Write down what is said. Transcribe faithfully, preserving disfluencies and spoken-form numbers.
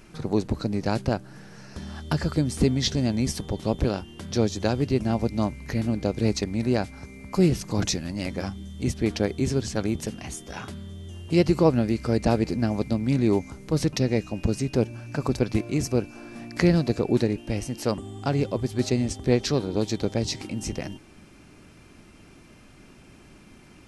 prvo zbog kandidata, a kako im se mišljenja nisu poklopila, Đorđe David je navodno krenuo da vređa Milija, koji je skočio na njega, ispričao je izvor sa lica mesta. Jedi govno, vikao je David navodno Miliju, poslije čega je kompozitor, kako tvrdi izvor, krenuo da ga udari pesnicom, ali je obezbeđenje spriječilo da dođe do većeg incidenta.